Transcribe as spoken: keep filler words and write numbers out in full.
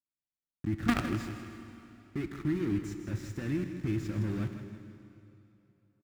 because it creates a steady pace of electricity.